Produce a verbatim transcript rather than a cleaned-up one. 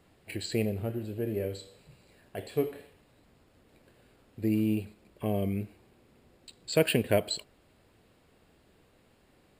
which you've seen in hundreds of videos, I took the um, suction cups